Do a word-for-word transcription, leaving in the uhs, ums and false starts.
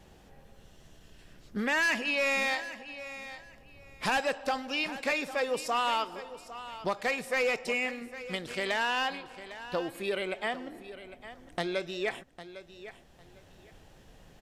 ما هي هذا التنظيم؟ كيف يصاغ وكيف يتم؟ من خلال توفير الأمن الذي يحمي